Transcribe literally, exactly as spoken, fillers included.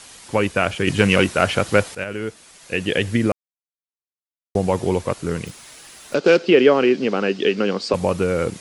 kvalitásait, zsenialitását vette elő egy, egy villám bombagólokat lőni. Hát Thierry Henry nyilván egy, egy nagyon szabad